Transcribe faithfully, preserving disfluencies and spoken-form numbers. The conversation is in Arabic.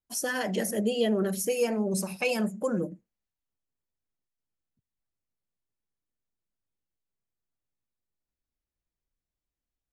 نفسها جسديا ونفسيا وصحيا في كله.